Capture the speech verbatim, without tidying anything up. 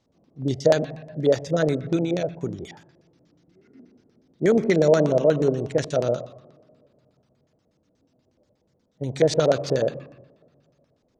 بأثمان الدنيا كلها. يمكن لو أن الرجل انكسر انكسرت